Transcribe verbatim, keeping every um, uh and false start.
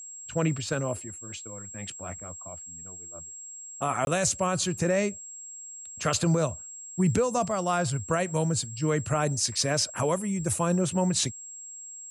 twenty percent off your first order. Thanks, Blackout Coffee. You know we love you. Uh, our last sponsor today, Trust and Will. We build up our lives with bright moments of joy, pride, and success. However you define those moments,